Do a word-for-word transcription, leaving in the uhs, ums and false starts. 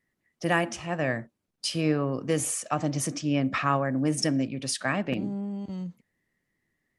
did I tether to this authenticity and power and wisdom that you're describing? Mm.